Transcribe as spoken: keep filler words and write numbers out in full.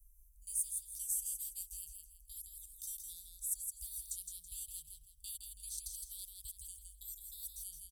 निजाम की सेना में थे और उनकी मां सुल्तान जहां बेगम एक निष्ठावान पत्नी और मां थी।